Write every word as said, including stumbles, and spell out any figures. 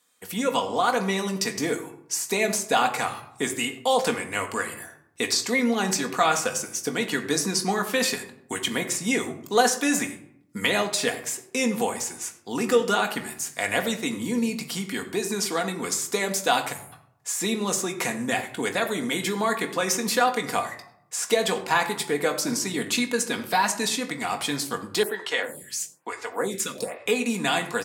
If you have a lot of mailing to do, Stamps dot com is the ultimate no-brainer. It streamlines your processes to make your business more efficient, which makes you less busy. Mail checks, invoices, legal documents, and everything you need to keep your business running with Stamps dot com. Seamlessly connect with every major marketplace and shopping cart. Schedule package pickups and see your cheapest and fastest shipping options from different carriers, with the rates up to eighty-nine percent